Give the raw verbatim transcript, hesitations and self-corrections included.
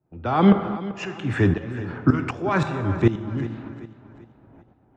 Dame, ce qui fait d'elle le troisième pays